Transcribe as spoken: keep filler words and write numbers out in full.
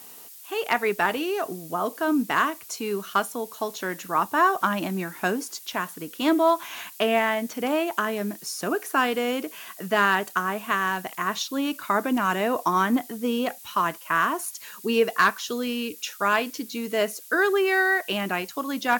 Hey everybody, welcome back to Hustle Culture Dropout. I am your host, Chastity Campbell, and today I am so excited that I have Ashley Carbonado on the podcast. We have actually tried to do this earlier, and I totally jacked